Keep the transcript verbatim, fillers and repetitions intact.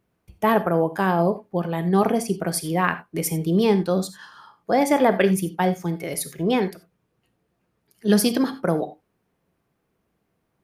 Estar provocado por la no reciprocidad de sentimientos puede ser la principal fuente de sufrimiento. Los síntomas provocan